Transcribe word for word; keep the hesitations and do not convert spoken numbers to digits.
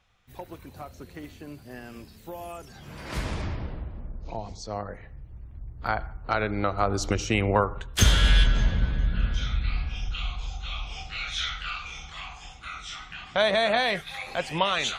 Public intoxication and fraud. Oh, I'm sorry. I, I didn't know how this machine worked. Hey, hey, hey, that's mine.